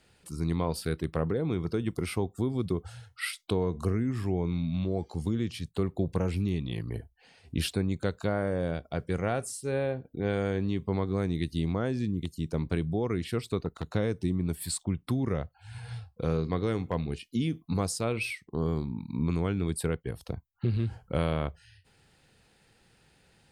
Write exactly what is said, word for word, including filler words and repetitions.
занимался этой проблемой, и в итоге пришел к выводу, что грыжу он мог вылечить только упражнениями, и что никакая операция э, не помогла, никакие мази, никакие там приборы, еще что-то, какая-то именно физкультура э, могла ему помочь. И массаж э, мануального терапевта. Угу. Э,